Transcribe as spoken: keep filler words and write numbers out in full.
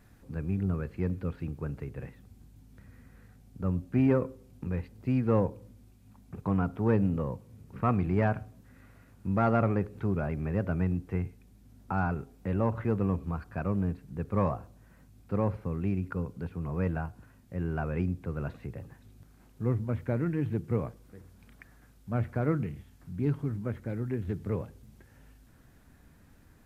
de mil novecientos cincuenta y tres. Don Pío, vestido con atuendo familiar, va a dar lectura inmediatamente al elogio de los mascarones de proa, trozo lírico de su novela El laberinto de las sirenas. Los mascarones de proa. Mascarones, viejos mascarones de proa.